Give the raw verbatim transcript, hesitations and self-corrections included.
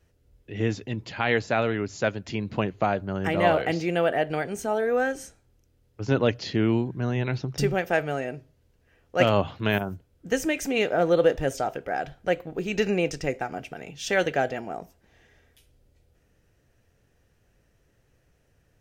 His entire salary was seventeen point five million dollars. I know. And do you know what Ed Norton's salary was? Wasn't it like two million dollars or something? two point five million dollars. Like, oh, man. This makes me a little bit pissed off at Brad. Like, he didn't need to take that much money. Share the goddamn wealth.